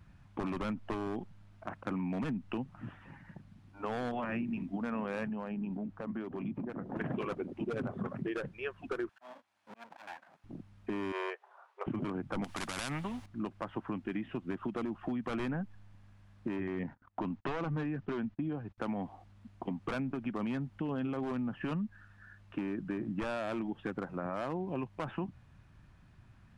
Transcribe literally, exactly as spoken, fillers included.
Por lo tanto, hasta el momento no hay ninguna novedad, no hay ningún cambio de política respecto a la apertura de las fronteras, ni en Futareucú ni en Palena. Eh, nosotros estamos preparando los pasos fronterizos de Futaleufú y Palena eh, con todas las medidas preventivas. Estamos comprando equipamiento en la gobernación, que de, ya algo se ha trasladado a los pasos,